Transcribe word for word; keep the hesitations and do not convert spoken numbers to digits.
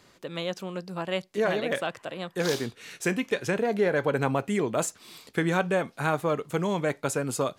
Men jag tror att du har rätt ja, med exaktare. Ja. Jag vet inte. Sen, tyckte, sen reagerade jag på den här Matildas. För vi hade här för, för någon vecka sedan så